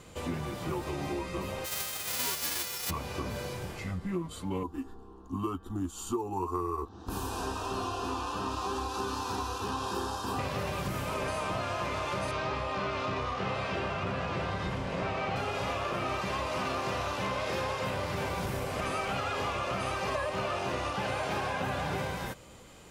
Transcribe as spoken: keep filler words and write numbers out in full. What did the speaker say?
Champion Sluggy, let me solo her.